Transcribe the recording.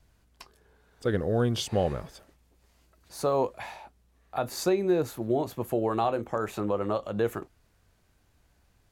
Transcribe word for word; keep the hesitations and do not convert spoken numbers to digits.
It's like an orange smallmouth. So I've seen this once before, not in person, but in a, a different